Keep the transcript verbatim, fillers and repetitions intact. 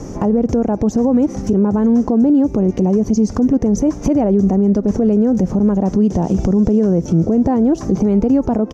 Alberto Raposo Gómez firmaban un convenio por el que la diócesis complutense cede al Ayuntamiento pezueleño de forma gratuita y por un periodo de cincuenta años el cementerio parroquial